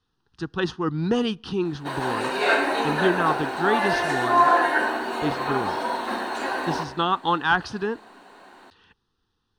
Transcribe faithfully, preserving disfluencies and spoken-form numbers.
It's a place where many kings were born. And here now the greatest one is born. This is not on accident.